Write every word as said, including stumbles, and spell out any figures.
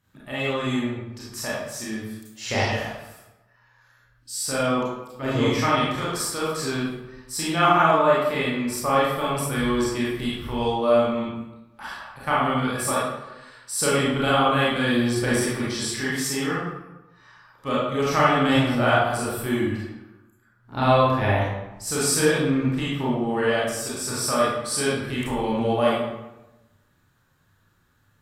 alien detective chef. So are you trying to cook stuff to? So you know how like in spy films they always give people um, I can't remember. It's like sodium bicarbonate that is basically just truth serum, but you're trying to make that as a food. Okay. So certain people will react. So, so like certain people are more like